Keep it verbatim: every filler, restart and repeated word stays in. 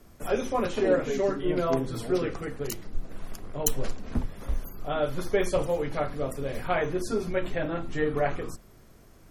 I just want to share a short email just really quickly, hopefully. Uh, just based off what we talked about today. Hi, this is McKenna J. Brackett.